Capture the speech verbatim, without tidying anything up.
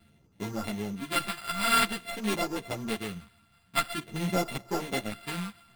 왜냐하면 이것이 아주 틈이라고 전개된 마치 공사 작전과 같은